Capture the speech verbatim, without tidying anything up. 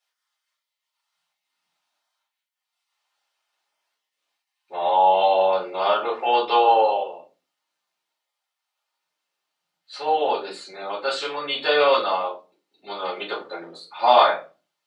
ああ、なるほど。そうですね。私も似たようなものは見たことあります。はい。